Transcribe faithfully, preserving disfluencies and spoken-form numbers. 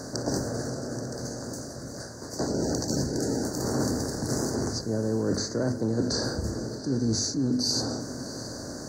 See how they were extracting it through these chutes.